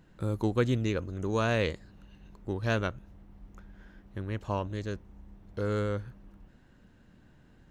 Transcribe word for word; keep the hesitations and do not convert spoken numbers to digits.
เออกูก็ยินดีกับมึงด้วยกูแค่แบบยังไม่พร้อมที่จะเออ